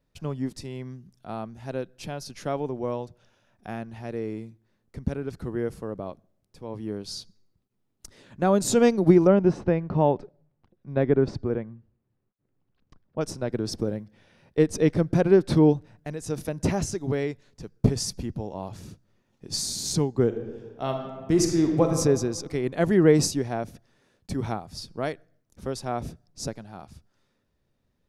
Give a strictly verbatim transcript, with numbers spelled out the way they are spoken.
national youth team, um, had a chance to travel the world, and had a competitive career for about twelve years. Now in swimming, we learned this thing called negative splitting. What's negative splitting? It's a competitive tool, and it's a fantastic way to piss people off. It's so good. Um, basically, what this is is, okay, in every race you have two halves, right? First half, second half.